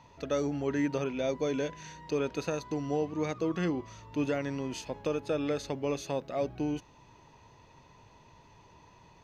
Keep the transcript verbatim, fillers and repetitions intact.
हाथटा मोड़ी धरले आ कहले तोर एत साहस तू मो उपरू हाथ उठेबू तू जानिनु सतर चलले सबल सत आ तू